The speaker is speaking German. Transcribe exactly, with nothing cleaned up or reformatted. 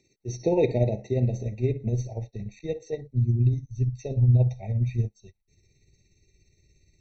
Historiker datieren das Ergebnis auf den vierzehnten Juli siebzehnhundertdreiundvierzig.